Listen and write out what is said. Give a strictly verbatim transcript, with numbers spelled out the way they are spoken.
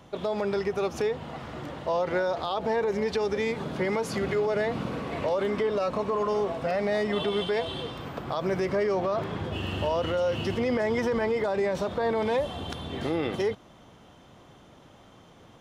करता हूँ मंडल की तरफ से। और आप हैं रजनी चौधरी, फेमस यूट्यूबर हैं और इनके लाखों करोड़ों फैन हैं यूट्यूब पे, आपने देखा ही होगा। और जितनी महंगी से महंगी गाड़ियाँ सबका इन्होंने एक